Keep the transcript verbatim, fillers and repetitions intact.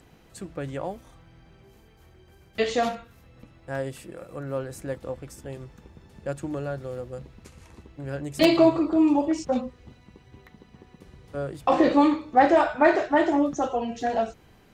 Zug bei dir auch? Ich ja. Ja, ich. Und lol, es laggt auch extrem. Ja, tut mir leid, Leute, aber. Wir halt nichts. Hey, guck, guck, guck, wo bist du? Äh, ich okay, komm, weiter, weiter, weiter Holz abbauen, schnell auf.